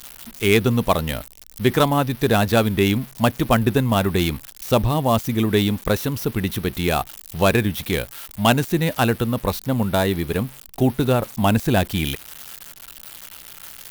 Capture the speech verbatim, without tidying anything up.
ഏതെന്ന് പറഞ്ഞ് വിക്രമാദിത്യ രാജാവിന്റെയും മറ്റു പണ്ഡിതന്മാരുടെയും സഭാവാസികളുടെയും പ്രശംസ പിടിച്ചുപറ്റിയ വരരുചിക്ക് മനസ്സിനെ അലട്ടുന്ന പ്രശ്നമുണ്ടായ വിവരം കൂട്ടുകാർ മനസ്സിലാക്കിയില്ലേ?